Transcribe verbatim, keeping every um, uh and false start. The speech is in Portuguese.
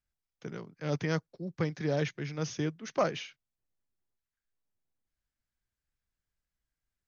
Entendeu? Ela tem a culpa, entre aspas, de nascer dos pais.